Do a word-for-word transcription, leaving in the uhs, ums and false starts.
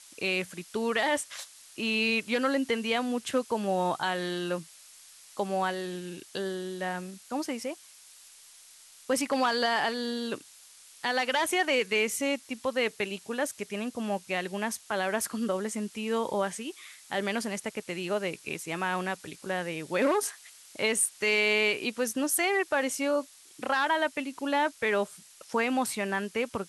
eh, frituras, y yo no le entendía mucho como al, como al, la, ¿cómo se dice? Pues sí, como a la, al, a la gracia de, de ese tipo de películas que tienen como que algunas palabras con doble sentido o así, al menos en esta que te digo de que se llama una película de huevos, este, y pues no sé, me pareció rara la película, pero f- fue emocionante porque